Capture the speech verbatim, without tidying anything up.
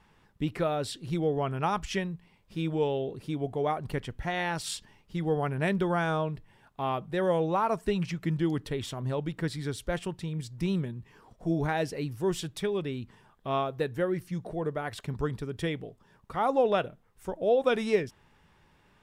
because he will run an option. He will he will go out and catch a pass. He will run an end around. Uh, there are a lot of things you can do with Taysom Hill because he's a special teams demon who has a versatility uh, that very few quarterbacks can bring to the table. Kyle Lauletta, for all that he is,